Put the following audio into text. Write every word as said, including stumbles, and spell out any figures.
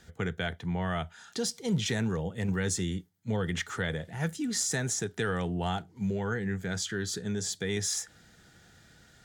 put it back to Maura. Just in general, in resi mortgage credit, have you sensed that there are a lot more investors in this space?